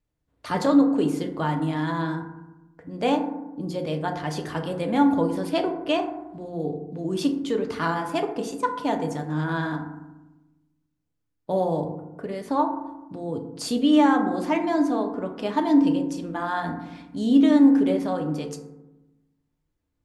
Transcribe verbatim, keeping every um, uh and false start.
다져놓고 있을 거 아니야. 근데 이제 내가 다시 가게 되면 거기서 새롭게 뭐, 뭐 의식주를 다 새롭게 시작해야 되잖아. 어, 그래서 뭐 집이야 뭐 살면서 그렇게 하면 되겠지만 일은 그래서 이제